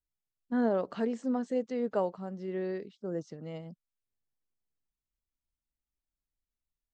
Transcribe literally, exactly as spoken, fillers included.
なんだろう、カリスマ性というかを感じる人ですよね。